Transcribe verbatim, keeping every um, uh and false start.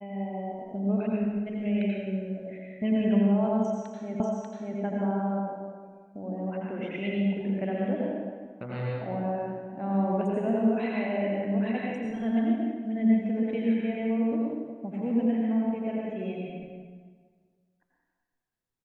آه، نروح نرمي نرمي جمرات مية سبعة وواحد وعشرين كل الكلام ده. تمام. و اه بس بقى نروح نروح حاجة اسمها منى. منى دي بتبقى فيها الخيال برضه. المفروض إن احنا نقعد فيها تلات أيام.